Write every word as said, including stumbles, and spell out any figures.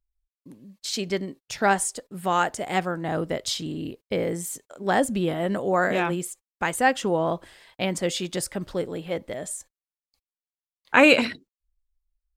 she didn't trust Vought to ever know that she is lesbian or yeah. at least bisexual. And so she just completely hid this. I,